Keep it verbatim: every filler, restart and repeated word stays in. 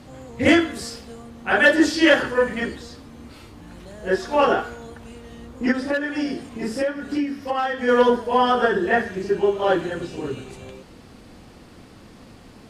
Hims, I met a sheikh from Hims, a scholar. He was telling me his seventy-five year old father left. He said, Wallah, you never saw him.